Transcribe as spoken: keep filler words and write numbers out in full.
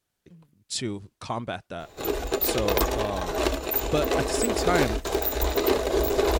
to combat that. So, um, but at the same time,